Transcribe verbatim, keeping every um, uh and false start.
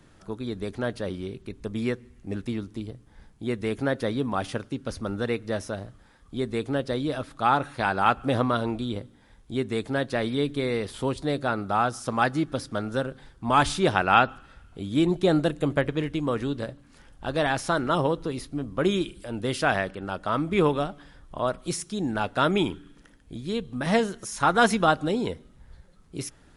क्योंकि ये देखना चाहिए कि तबीयत मिलती जुलती है, ये देखना चाहिए माशरती पस मंज़र एक जैसा है, ये देखना चाहिए अफकार ख्यालात में हम आहंगी है, ये देखना चाहिए कि सोचने का अंदाज़, समाजी पस मंज़र, माशी हालात, ये इनके अंदर कंपैटिबिलिटी मौजूद है। अगर ऐसा ना हो तो इसमें बड़ी अंदेशा है कि नाकाम भी होगा, और इसकी नाकामी ये महज सादा सी बात नहीं है। इस